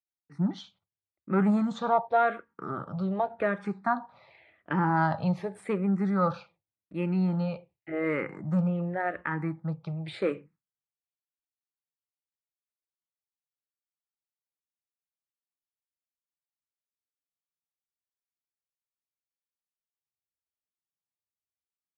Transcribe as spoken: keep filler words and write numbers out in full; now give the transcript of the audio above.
Etmiş. Böyle yeni çoraplar, ııı, duymak gerçekten, eee, insanı sevindiriyor. Yeni yeni, eee, deneyimler elde etmek gibi bir şey.